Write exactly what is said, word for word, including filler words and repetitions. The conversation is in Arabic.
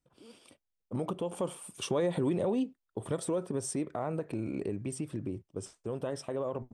ممكن توفر في شويه حلوين قوي، وفي نفس الوقت بس يبقى عندك ال- البي سي في البيت. بس لو انت عايز حاجه بقى